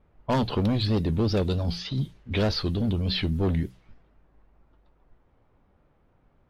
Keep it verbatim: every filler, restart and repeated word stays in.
Entre au musée des Beaux-Arts de Nancy grâce aux dons de Monsieur Beaulieu.